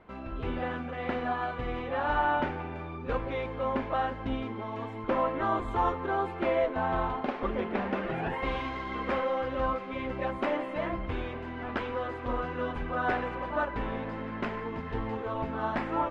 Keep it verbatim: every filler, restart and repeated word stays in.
y la enredadera, lo que compartimos con nosotros queda, porque el calor es así, todo lo que te hace sentir, amigos con los cuales compartir un futuro más.